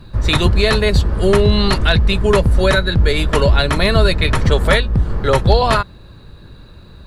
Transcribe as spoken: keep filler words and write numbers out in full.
Si tú pierdes un artículo fuera del vehículo, al menos de que el chofer lo coja